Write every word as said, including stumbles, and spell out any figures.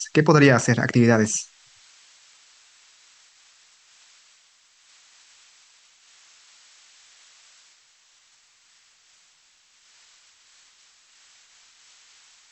¿Qué podría hacer? Actividades.